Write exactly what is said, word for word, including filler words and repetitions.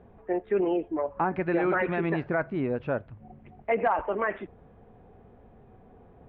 astensionismo. Anche delle ultime amministrative, certo. Esatto, ormai ci